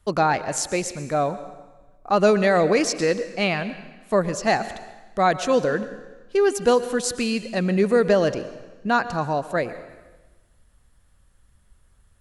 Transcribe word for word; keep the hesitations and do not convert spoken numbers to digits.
guy as spacemen go. Although narrow-waisted and, for his heft, broad-shouldered, he was built for speed and maneuverability, not to haul freight.